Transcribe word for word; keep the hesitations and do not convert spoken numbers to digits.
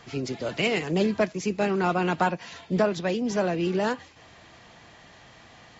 fins i tot, eh? En ell participen una bona part dels veïns de la vila